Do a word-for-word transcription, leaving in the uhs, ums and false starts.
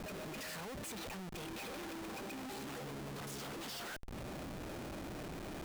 traut sich am Deck.